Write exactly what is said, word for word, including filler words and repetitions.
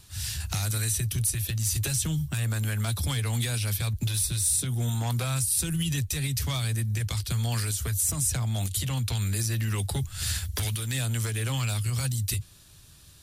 a adressé toutes ses félicitations à Emmanuel Macron et l'engage à faire de ce second mandat celui des territoires et des départements. Je souhaite sincèrement qu'il entende les élus locaux pour donner un nouvel élan à la ruralité.